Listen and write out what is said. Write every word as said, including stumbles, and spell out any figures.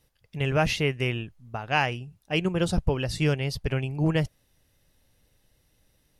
En el valle del Vagái hay numerosas poblaciones, pero ninguna